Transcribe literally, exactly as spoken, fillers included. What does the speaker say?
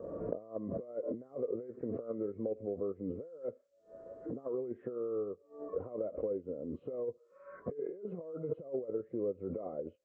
Um, but now that they've confirmed there's multiple versions of Aerith, I'm not really sure how that plays in. So it is hard to tell whether she lives or dies.